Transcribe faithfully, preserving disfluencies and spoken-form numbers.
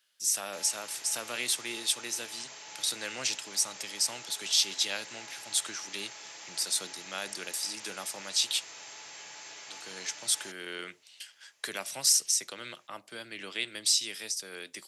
Ça, ça, ça a varié sur les, sur les avis. Personnellement, j'ai trouvé ça intéressant parce que j'ai directement pu prendre ce que je voulais, que ce soit des maths, de la physique, de l'informatique. Donc euh, je pense que, que la France s'est quand même un peu améliorée, même s'il reste euh, des